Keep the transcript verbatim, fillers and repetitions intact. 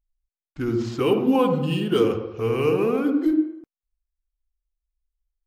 Does someone need a hug?